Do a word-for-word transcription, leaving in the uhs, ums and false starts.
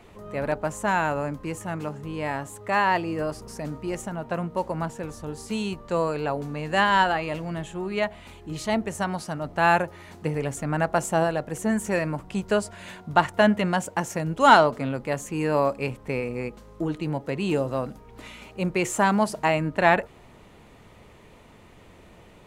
Te habrá pasado, empiezan los días cálidos, se empieza a notar un poco más el solcito, la humedad, hay alguna lluvia y ya empezamos a notar desde la semana pasada la presencia de mosquitos bastante más acentuado que en lo que ha sido este último periodo. Empezamos a entrar